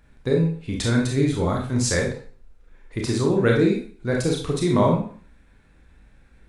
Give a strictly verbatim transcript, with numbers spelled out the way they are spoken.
Then he turned to his wife and said, "It is all ready, let us put him on."